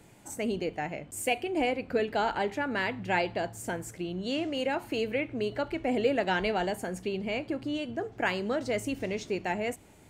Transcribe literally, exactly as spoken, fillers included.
नहीं देता है। सेकंड है रिक्विल का ultra mat dry touch sunscreen. ये मेरा फेवरेट मेकअप के पहले लगाने वाला सनस्क्रीन है क्योंकि ये एकदम प्राइमर जैसी फिनिश देता है।